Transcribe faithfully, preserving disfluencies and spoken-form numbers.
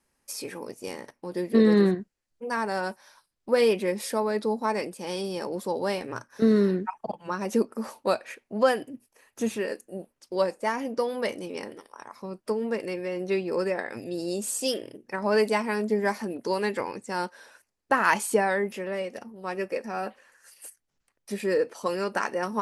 洗手间，我就觉得就是嗯大的位置稍微多花点钱也无所谓嘛。嗯然后我妈就跟我说问，就是嗯我家是东北那边的嘛，然后东北那边就有点儿迷信，然后再加上就是很多那种像大仙儿之类的，我妈就给她就是朋友打电话